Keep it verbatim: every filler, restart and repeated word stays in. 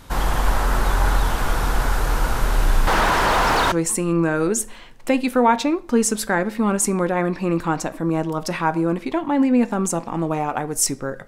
Enjoy seeing those. Thank you for watching. Please subscribe if you want to see more diamond painting content from me. I'd love to have you. And if you don't mind leaving a thumbs up on the way out, I would super appreciate it.